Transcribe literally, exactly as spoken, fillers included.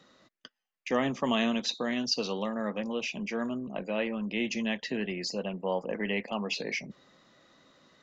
Drawing from my own experience as a learner of English and German, I value engaging activities that involve everyday conversation.